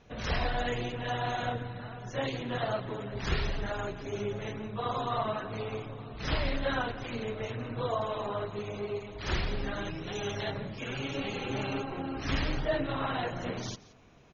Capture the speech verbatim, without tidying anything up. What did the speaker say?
زينب جئناك من بعدي جئناك من بعدي جئناك نبكي بدمعة